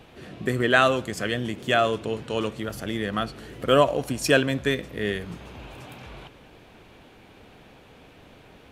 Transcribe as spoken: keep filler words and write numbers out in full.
desvelado que se habían liqueado todo, todo lo que iba a salir y demás, pero ahora oficialmente eh,